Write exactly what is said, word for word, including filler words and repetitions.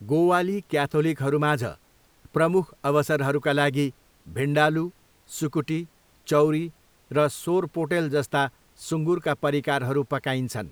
गोवाली क्याथोलिकहरूमाझ प्रमुख अवसरहरूका लागि भिन्डालू, सुकुटी, चौरी र सोरपोटेल जस्ता सुँगुरका परिकारहरू पकाइन्छन्।